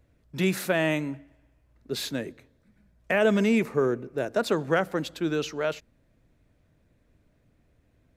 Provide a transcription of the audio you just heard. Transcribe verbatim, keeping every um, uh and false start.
defang the snake. Adam and Eve heard that. That's a reference to this rest.